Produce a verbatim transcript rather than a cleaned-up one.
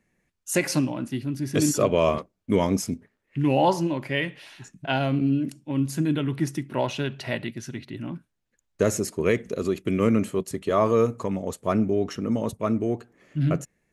sechsundneunzig und Sie sind. Das ist aber Nuancen. Nuancen, okay. Ähm, und sind in der Logistikbranche tätig, ist richtig, ne? Das ist korrekt. Also ich bin neunundvierzig Jahre, komme aus Brandenburg, schon immer aus Brandenburg. Mhm. Hat